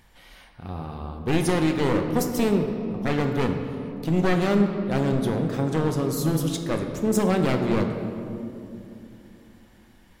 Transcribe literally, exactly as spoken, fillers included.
아, 메이저리그 포스팅 관련된 김광현, 양현종, 강정호 선수 소식까지 풍성한 야구이야기